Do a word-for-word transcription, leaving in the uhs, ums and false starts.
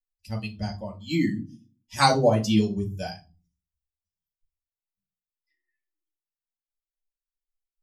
coming back on you, how do I deal with that?